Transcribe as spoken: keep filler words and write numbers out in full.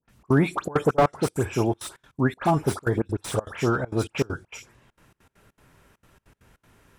Greek Orthodox officials reconsecrated the structure as a church.